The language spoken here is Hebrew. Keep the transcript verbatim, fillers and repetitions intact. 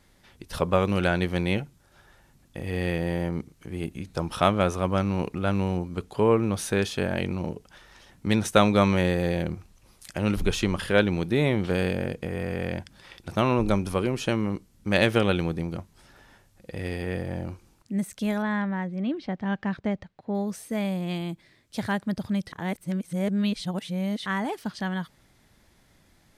התחברנו אליה אני וניר, והיא תמכה ועזרה בנו, לנו בכל נושא שהיינו, מן הסתם גם היינו נפגשים אחרי הלימודים, ונתנו לנו גם דברים שהם מעבר ללימודים גם. נזכיר למאזינים שאתה לקחת את הקורס כחלק מתוכנית ארץ, זה משורש א', עכשיו אנחנו...